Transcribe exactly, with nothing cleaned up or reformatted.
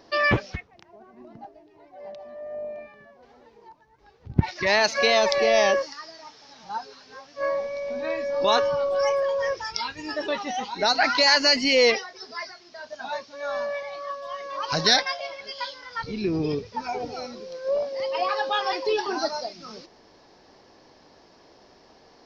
Guess, guess, guess. What? दादा क्या जी? आजा? इलू.